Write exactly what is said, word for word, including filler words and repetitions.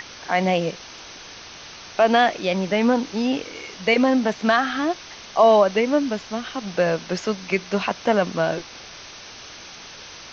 عنايات. فانا يعني دايما ايه، دايما بسمعها. اه دايما بسمعها ب- بصوت جده حتى لما